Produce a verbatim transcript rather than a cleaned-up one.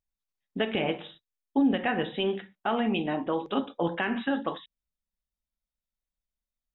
D'aquests, un de cada cinc ha eliminat del tot el càncer del